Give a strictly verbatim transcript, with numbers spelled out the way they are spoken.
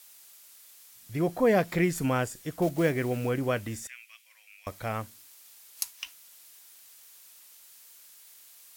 Thigũkũ ya Christmas ĩkũngũyagĩrwo mweri wa December oro mwaka.